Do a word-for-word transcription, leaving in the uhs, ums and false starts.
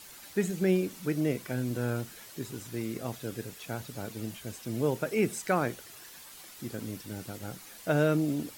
This is me with Nick, and uh, this is the after a bit of chat about the interesting world that is Skype. You don't need to know about that. Um,